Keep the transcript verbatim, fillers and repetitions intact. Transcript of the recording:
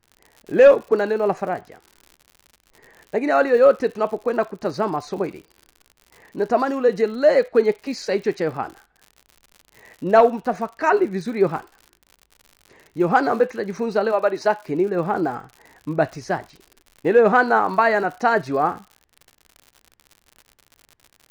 Leo kuna neno la faraja. Lakini awali yoyote tunapokwenda kutazama somo hili, natamani urejelee kwenye kisa hicho cha Yohana na umtafakari vizuri Yohana. Yohana ambaye tunajifunza leo habari zake ni yule Yohana Mbatizaji. Ni yule Yohana ambaye anatajwa